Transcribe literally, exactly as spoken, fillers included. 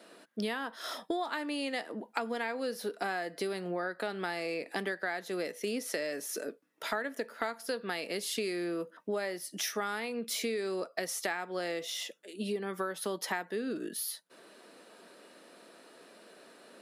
Yeah. Well, I mean, when I was uh, doing work on my undergraduate thesis, part of the crux of my issue was trying to establish universal taboos.